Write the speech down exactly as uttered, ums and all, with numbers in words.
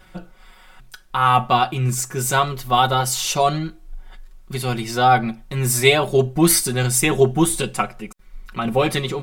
Aber insgesamt war das schon, wie soll ich sagen, eine sehr robuste, eine sehr robuste Taktik. Man wollte nicht